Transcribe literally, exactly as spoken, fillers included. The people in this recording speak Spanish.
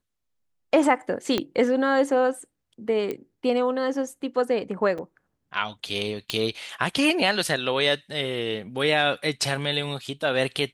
Exacto, sí, es uno de esos de, tiene uno de esos tipos de, de juego. Ah, ok, ok. Ah, qué genial. O sea, lo voy a, eh, voy a echármele un ojito a ver qué